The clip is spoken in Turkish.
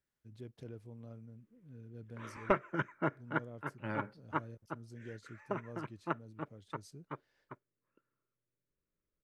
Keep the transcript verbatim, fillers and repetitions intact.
cep telefonlarının e, ve benzeri, bunlar artık Evet. e, hayatımızın gerçekten vazgeçilmez bir parçası.